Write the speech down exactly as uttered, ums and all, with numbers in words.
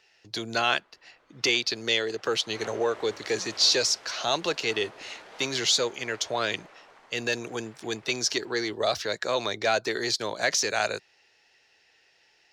Do not date and marry the person you're gonna work with because it's just complicated. Things are so intertwined. And then when when things get really rough, you're like, "Oh my god, there is no exit out of."